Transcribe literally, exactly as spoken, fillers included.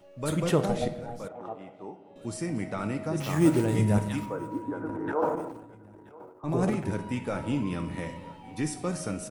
switch off हो, उसे मिटाने का धरती पर हमारी धरती का ही नियम है जिस पर संसार